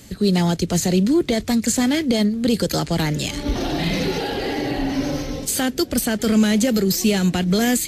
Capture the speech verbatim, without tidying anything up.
Winawati Pasaribu datang ke sana dan berikut laporannya. Satu persatu remaja berusia empat belas